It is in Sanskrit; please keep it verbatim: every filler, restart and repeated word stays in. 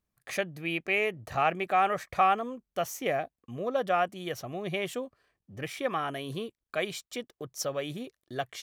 क्षद्वीपे धार्मिकानुष्ठानं तस्य मूलजातीयसमूहेषु दृश्यमानैः कैश्चिद् उत्सवैः लक्ष्यते।